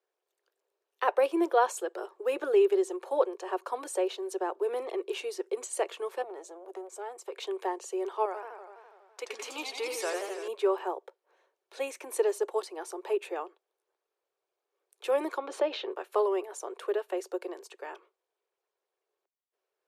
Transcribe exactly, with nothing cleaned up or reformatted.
At Breaking the Glass Slipper, we believe it is important to have conversations about women and issues of intersectional feminism within science fiction, fantasy, and horror. To continue to do so, we need your help. Please consider supporting us on Patreon. Join the conversation by following us on Twitter, Facebook, and Instagram.